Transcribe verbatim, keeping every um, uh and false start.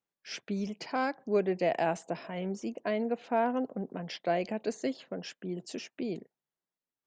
Spieltag wurde der erste Heimsieg eingefahren und man steigerte sich von Spiel zu Spiel.